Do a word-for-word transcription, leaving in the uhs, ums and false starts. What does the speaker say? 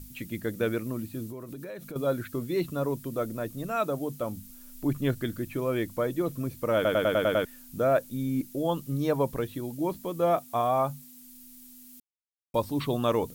когда вернулись из города Гай, сказали, что весь народ туда гнать не надо, вот там пусть несколько человек пойдет, мы справимся. Да, и он не вопросил Господа, а послушал народ.